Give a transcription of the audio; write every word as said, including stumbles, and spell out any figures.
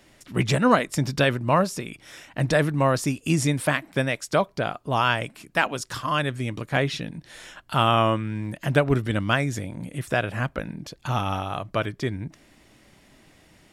regenerates into David Morrissey, and David Morrissey is in fact the next Doctor. Like, that was kind of the implication, um, and that would have been amazing if that had happened, uh, but it didn't.